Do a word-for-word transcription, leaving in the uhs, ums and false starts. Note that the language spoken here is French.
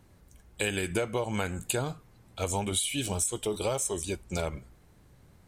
Elle est d'abord mannequin avant de suivre un photographe au Viêt Nam.